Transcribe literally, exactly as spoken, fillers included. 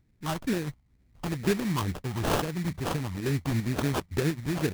Right there. On a given month, over seventy percent of LinkedIn users don't visit